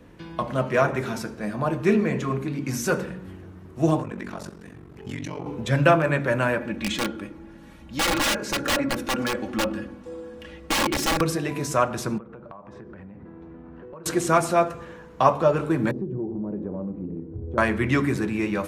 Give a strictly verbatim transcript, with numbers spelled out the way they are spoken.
अपना प्यार दिखा सकते हैं, हमारे दिल में जो उनके लिए इज्जत है वो हम उन्हें दिखा सकते हैं। ये जो झंडा मैंने पहना है अपने टी शर्ट पे, ये सरकारी दफ्तर में उपलब्ध है। एक दिसंबर से लेकर सात दिसंबर तक आप इसे पहने, और इसके साथ साथ आपका अगर कोई मैसेज हो हमारे जवानों के लिए, चाहे वीडियो के जरिए या